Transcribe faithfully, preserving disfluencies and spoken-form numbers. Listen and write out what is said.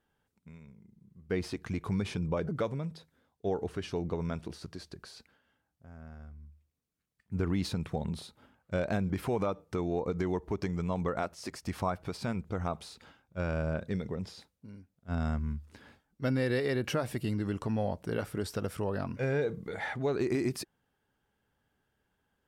basically commissioned by the government or official governmental statistics. Um, the recent ones. Uh, and before that, they were, they were putting the number at sixty-five percent perhaps uh, immigrants. Mm. Um, Men är det, är det trafficking du vill komma åt? Det är därför du ställer frågan. Uh, well, it, it's